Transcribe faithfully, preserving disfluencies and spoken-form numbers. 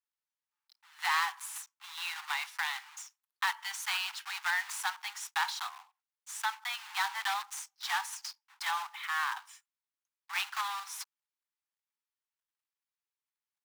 That's you, my friend. At this age, we've earned something special. Something young adults just don't have. Wrinkles,